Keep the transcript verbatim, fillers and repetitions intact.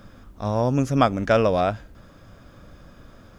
อ๋อมึงสมัครเหมือนกันเหรอวะ